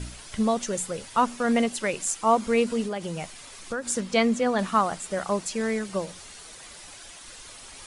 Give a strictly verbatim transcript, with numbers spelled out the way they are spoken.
tumultuously, off for a minute's race, all bravely legging it. Burks of Denzil and Hollis their ulterior goal.